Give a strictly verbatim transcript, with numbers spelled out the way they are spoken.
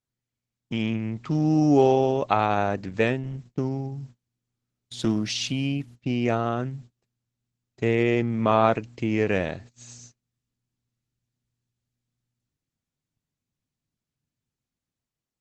In tuo adventu suscipiant te martires.